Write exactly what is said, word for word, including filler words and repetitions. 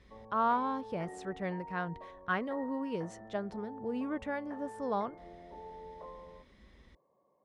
"Ah, yes," returned the Count. "I know who he is. Gentlemen, will you return to the salon?"